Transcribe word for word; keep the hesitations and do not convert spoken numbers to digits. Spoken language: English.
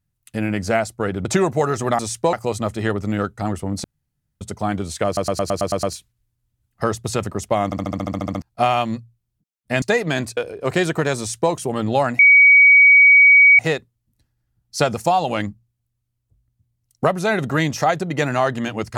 in an exasperated. The two reporters were not spoke close enough to hear what the New York Congresswoman said. Declined to discuss her specific response. Um, and statement, uh, Ocasio-Cortez's spokeswoman, Lauren Hitt, said the following. Representative Green tried to begin an argument with